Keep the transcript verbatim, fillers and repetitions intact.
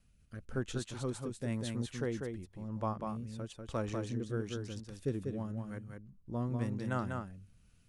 I purchased, purchased a host of things from the tradespeople and bought me such pleasures and diversions as befitted one who had long been denied.